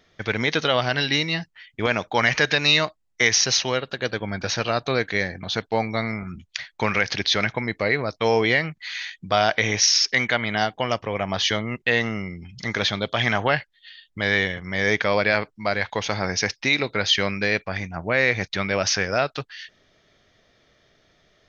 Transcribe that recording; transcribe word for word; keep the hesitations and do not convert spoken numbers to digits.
me permite trabajar en línea. Y bueno, con este he tenido esa suerte que te comenté hace rato de que no se pongan con restricciones con mi país, va todo bien, va, es encaminada con la programación en, en creación de páginas web. Me, de- me he dedicado a varias, varias cosas de ese estilo, creación de páginas web, gestión de base de datos.